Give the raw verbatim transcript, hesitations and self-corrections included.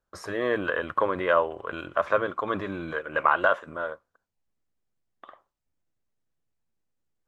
الممثلين ال- الكوميدي او الافلام الكوميدي اللي اللي معلقه في دماغك.